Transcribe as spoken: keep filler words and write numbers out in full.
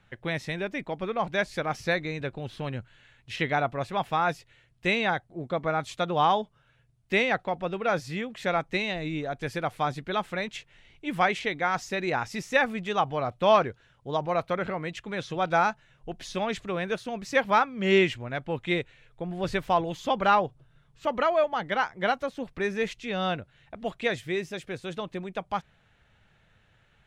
sequência ainda tem Copa do Nordeste, será segue ainda com o sonho de chegar à próxima fase, tem a, o Campeonato Estadual, tem a Copa do Brasil, que será tem aí a terceira fase pela frente, e vai chegar a Série A. Se serve de laboratório, o laboratório realmente começou a dar opções para o Anderson observar mesmo, né? Porque, como você falou, Sobral. Sobral é uma gra- grata surpresa este ano. É porque, às vezes, as pessoas não têm muita paciência.